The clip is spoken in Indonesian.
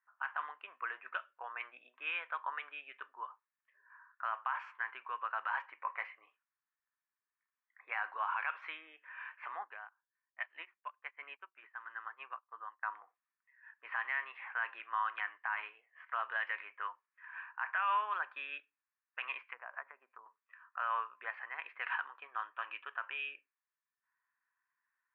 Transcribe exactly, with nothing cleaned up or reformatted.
Atau mungkin boleh juga komen di I G atau komen di YouTube gue. Kalau pas, nanti gue bakal bahas di podcast ini. Ya, gue harap sih, semoga at least podcast ini tuh bisa menemani waktu luang kamu. Misalnya nih, lagi mau nyantai setelah belajar gitu. Atau lagi pengen istirahat aja gitu. Kalau biasanya istirahat mungkin nonton gitu, tapi